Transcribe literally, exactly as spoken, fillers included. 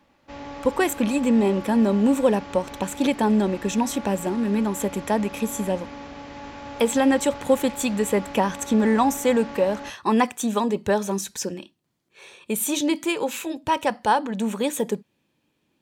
Pourquoi est-ce que l'idée même qu'un homme m'ouvre la porte parce qu'il est un homme et que je n'en suis pas un me met dans cet état décrit ci-avant? Est-ce la nature prophétique de cette carte qui me lançait le cœur en activant des peurs insoupçonnées? Et si je n'étais au fond pas capable d'ouvrir cette